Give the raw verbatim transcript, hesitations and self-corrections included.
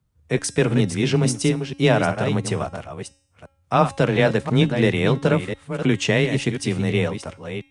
эксперт в недвижимости и оратор-мотиватор. Автор ряда книг для риэлторов, включая «Эффективный риэлтор».